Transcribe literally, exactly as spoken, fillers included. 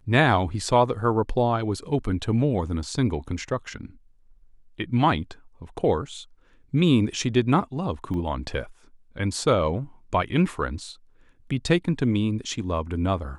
Now he saw that her reply was open to more than a single construction. It might, of course, mean that she did not love Kulan Tith, and so, by inference, be taken to mean that she loved another.